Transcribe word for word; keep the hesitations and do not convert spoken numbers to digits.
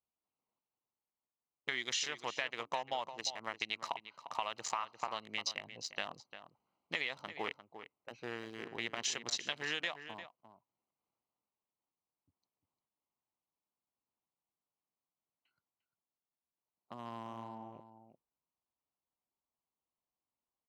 就有一个师傅戴这个高帽子在前面给你烤，烤了就发发到你面前，是这样子。那个也很贵，很贵，但是我一般吃不起，那是日料啊。嗯。嗯。